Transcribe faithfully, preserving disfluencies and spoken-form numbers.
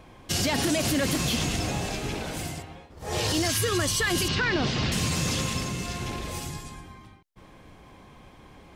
弱滅の時。Inazuma shines eternal!